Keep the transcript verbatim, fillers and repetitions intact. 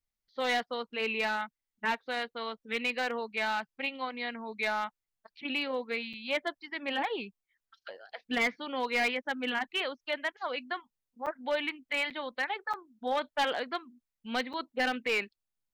soya sauce ले लिया, dark soya sauce, vinegar हो गया, स्प्रिंग ऑनियन हो गया, चिली हो गई, ये सब चीजें मिलाई, लहसुन हो गया, ये सब मिला के उसके अंदर ना एकदम हॉट बॉइलिंग तेल जो होता है ना, एकदम बहुत तल एकदम मजबूत गरम तेल,